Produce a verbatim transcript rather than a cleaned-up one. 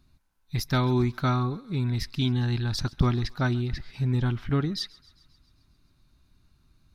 Está ubicado en la esquina de las actuales calles General Flores.